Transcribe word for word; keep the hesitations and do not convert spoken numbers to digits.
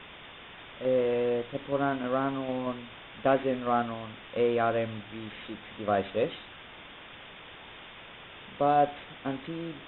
uh, Teporan run on doesn't run on A R M v six devices, but until